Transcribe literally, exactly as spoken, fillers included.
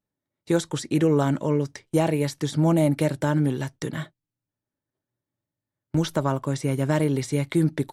Joskus idulla on ollut järjestys moneen kertaan myllättynä. Mustavalkoisia ja värillisiä kymppikuja